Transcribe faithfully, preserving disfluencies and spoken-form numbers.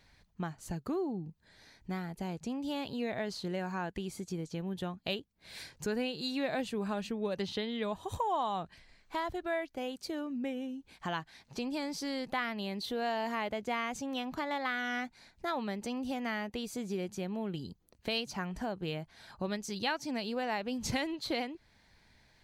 马萨古。那在今天一月二十六号第四集的节目中，诶，昨天一月二十五号是我的生日哦，吼吼 Happy birthday to me。 好啦，今天是大年初二，嗨，大家新年快乐啦。那我们今天呢、啊、第四集的节目里非常特别，我们只邀请了一位来宾成全。